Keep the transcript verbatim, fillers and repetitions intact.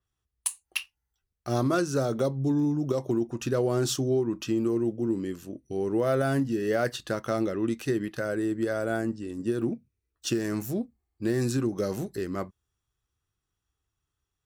Amazzi aga bbululu gakulukutira wansi w'olutindo olugulumivu olwa langi eya kitaka nga luliko ebitaala ebya langi enjeru, kyenvu n'enzirugavu emabbali.